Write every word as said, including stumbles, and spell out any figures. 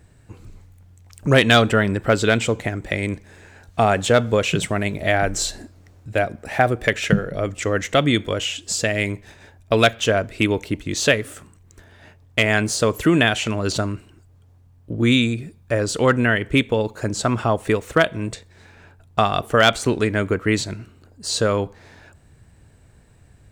right now during the presidential campaign, uh, Jeb Bush is running ads that have a picture of George W. Bush saying, "Elect Jeb, he will keep you safe." And so through nationalism, we as ordinary people can somehow feel threatened uh, for absolutely no good reason. So